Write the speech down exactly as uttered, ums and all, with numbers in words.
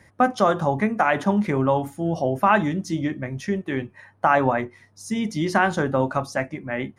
不再途經大涌橋路富豪花園至月明村段，大圍獅子山隧道及石硤尾，